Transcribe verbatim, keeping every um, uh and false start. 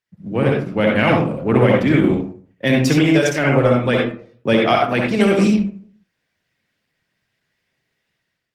what, what now? What do I do? And to me, that's kind of what I'm like, like, uh, like, you know, he,